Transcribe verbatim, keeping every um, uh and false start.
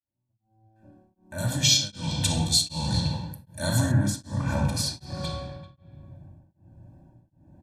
Every shadow told a story, every whisper held a secret.